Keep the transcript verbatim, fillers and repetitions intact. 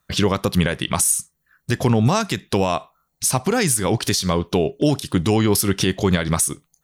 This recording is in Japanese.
広がったと見られています。で、このマーケットはサプライズが起きてしまうと大きく動揺する傾向にあります。